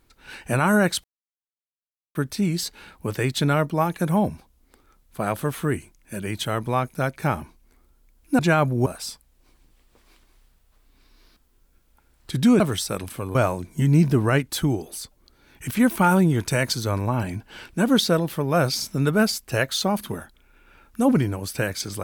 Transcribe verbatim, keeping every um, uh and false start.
and our expertise with H and R Block at home. File for free at h r block dot com. Now job with us. To do it ever settle for well, you need the right tools. If you're filing your taxes online, never settle for less than the best tax software. Nobody knows taxes like